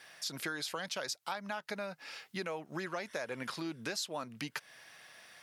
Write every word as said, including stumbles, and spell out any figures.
Fast and Furious franchise. I'm not going to, you know, rewrite that and include this one because